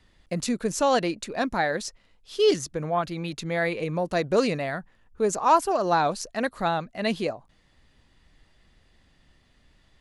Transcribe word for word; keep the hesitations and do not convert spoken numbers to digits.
And to consolidate two empires, he's been wanting me to marry a multi-billionaire who is also a louse and a crumb and a heel.